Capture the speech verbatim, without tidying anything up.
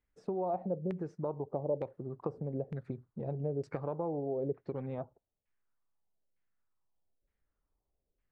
بس هو احنا بندرس برضه كهرباء في القسم اللي احنا فيه، يعني بندرس كهرباء والكترونيات.